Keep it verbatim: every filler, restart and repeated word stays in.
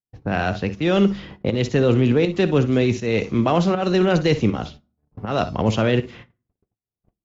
esta sección. En este dos mil veinte, pues me dice, vamos a hablar de unas décimas. Nada, vamos a ver